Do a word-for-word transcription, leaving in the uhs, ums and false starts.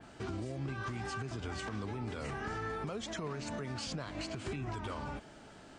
warmly greets visitors from the window. Most tourists bring snacks to feed the dog.